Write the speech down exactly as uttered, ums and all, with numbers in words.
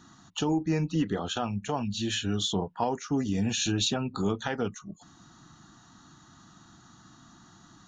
周边地表上撞击时所抛出岩石相隔开的主环。